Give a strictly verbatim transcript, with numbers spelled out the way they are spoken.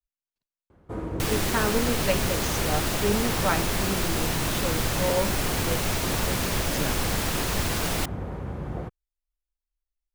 Bydd llawer i bleidleisio cyn y gwaith i lun trwy holl fyth i bleidleisio.